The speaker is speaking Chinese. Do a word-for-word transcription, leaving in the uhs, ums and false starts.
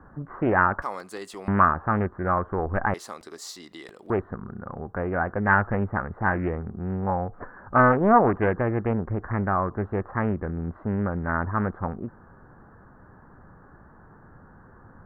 而且啊，看完这一集，我马上就知道说我会爱上这个系列了。为什么呢？我可以来跟大家分享一下原因哦。嗯、呃，因为我觉得在这边你可以看到这些参与的明星们啊，他们从一